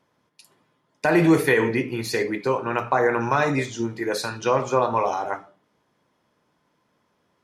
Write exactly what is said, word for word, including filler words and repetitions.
Tali due feudi, in seguito, non appaiono mai disgiunti da San Giorgio alla Molara.